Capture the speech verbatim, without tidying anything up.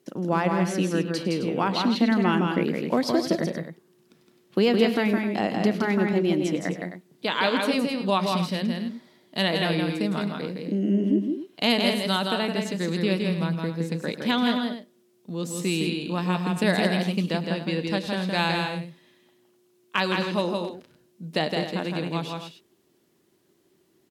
wide, wide receiver, receiver two, two, Washington, Washington or Moncrief, or Switzer. We have, we have differing, uh, differing, differing opinions, opinions here. here. Yeah, I would, I would say, say Washington, Washington, and I know, and I know you would say Moncrief. Mm-hmm. And, and it's, it's not that I disagree with you. I think Moncrief is a great talent. talent. We'll, we'll see what happens there. there. I think he can definitely be the touchdown guy. I would hope that they try to give Washington